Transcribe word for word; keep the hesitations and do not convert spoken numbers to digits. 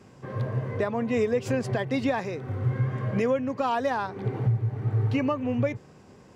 त्यामुळे जी election strategy आहे, निवडणुका आल्या की मग मुंबईत